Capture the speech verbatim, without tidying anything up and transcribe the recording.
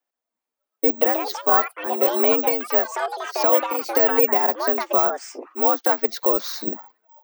It runs far and maintains a southeasterly direction for most of its course.